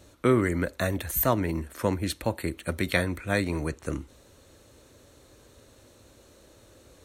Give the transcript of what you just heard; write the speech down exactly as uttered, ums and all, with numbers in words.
Urim and Thummim from his pocket and began playing with them.